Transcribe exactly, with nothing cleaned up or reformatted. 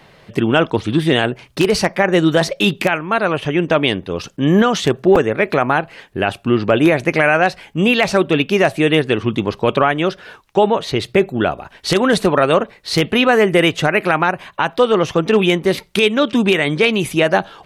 El Tribunal Constitucional quiere sacar de dudas y calmar a los ayuntamientos. No se puede reclamar las plusvalías declaradas ni las autoliquidaciones de los últimos cuatro años, como se especulaba. Según este borrador, se priva del derecho a reclamar a todos los contribuyentes que no tuvieran ya iniciada